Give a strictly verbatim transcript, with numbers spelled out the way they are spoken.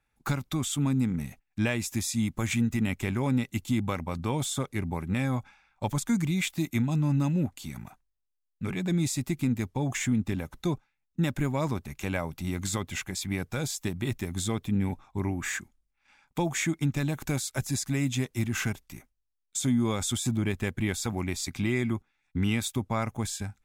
kartu su manimi leistis į pažintinę kelionę iki Barbadoso ir Borneo, o paskui grįžti į mano namų kiemą. Norėdami įsitikinti paukščių intelektu, neprivalote keliauti į egzotiškas vietas, stebėti egzotinių rūšių. Paukščių intelektas atsiskleidžia ir iš arti. Su juo susidurėte prie savo lesyklėlių, miestų parkuose,